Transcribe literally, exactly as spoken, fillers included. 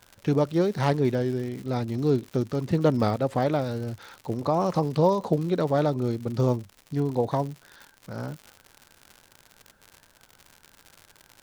Trừ bát giới thì hai người đây thì là những người từ tên thiên đình mà đâu phải là cũng có thân thố khủng chứ đâu phải là người bình thường như Ngộ Không. Đó.